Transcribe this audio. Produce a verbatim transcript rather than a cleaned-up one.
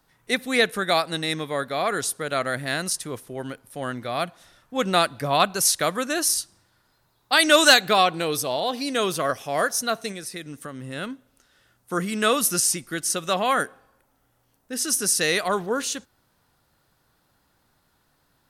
If we had forgotten the name of our God or spread out our hands to a foreign God, would not God discover this? I know that God knows all. He knows our hearts. Nothing is hidden from him, for he knows the secrets of the heart. This is to say, our worship